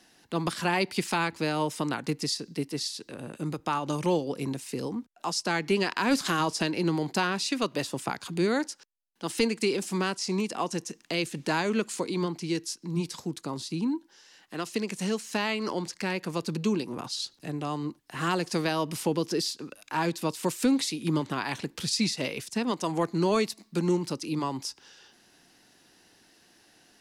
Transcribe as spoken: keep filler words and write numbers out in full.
dan begrijp je vaak wel van, nou, dit is, dit is uh, een bepaalde rol in de film. Als daar dingen uitgehaald zijn in een montage, wat best wel vaak gebeurt, dan vind ik die informatie niet altijd even duidelijk voor iemand die het niet goed kan zien. En dan vind ik het heel fijn om te kijken wat de bedoeling was. En dan haal ik er wel bijvoorbeeld eens uit wat voor functie iemand nou eigenlijk precies heeft. Hè? Want dan wordt nooit benoemd dat iemand